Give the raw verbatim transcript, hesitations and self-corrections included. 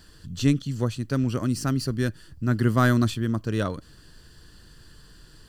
dzięki właśnie temu, że oni sami sobie nagrywają na siebie materiały.